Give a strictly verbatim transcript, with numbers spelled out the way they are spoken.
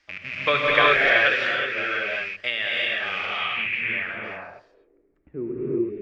Both the guys and